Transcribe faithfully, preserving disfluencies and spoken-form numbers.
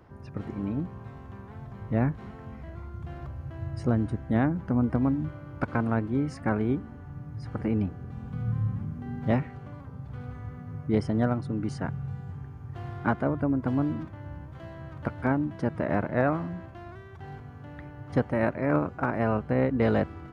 seperti ini ya. Selanjutnya teman-teman tekan lagi sekali seperti ini ya, biasanya langsung bisa. Atau teman-teman tekan C T R L C T R L A L T delete